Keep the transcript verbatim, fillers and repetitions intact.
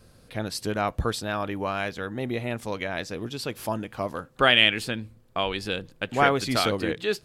kind of stood out personality-wise, or maybe a handful of guys that were just like fun to cover. Brian Anderson, always a, a trip Why was to he talk so to. Great? Just